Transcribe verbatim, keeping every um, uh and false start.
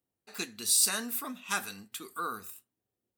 could descend from heaven to earth.